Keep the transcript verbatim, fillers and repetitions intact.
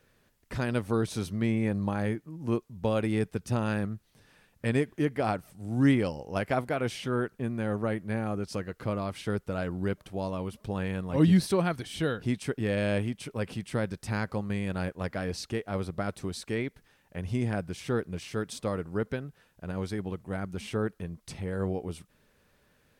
kind of versus me and my l- buddy at the time. And it, it got real. Like, I've got a shirt in there right now that's like a cutoff shirt that I ripped while I was playing. Like, oh, he, you still have the shirt? He tr- yeah, he tr- like he tried to tackle me, and I like I escape. I was about to escape, and he had the shirt, and the shirt started ripping, and I was able to grab the shirt and tear what was.